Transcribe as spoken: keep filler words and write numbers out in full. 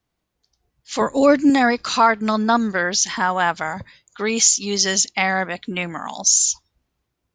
For ordinary cardinal numbers, however, Greece uses Arabic numerals.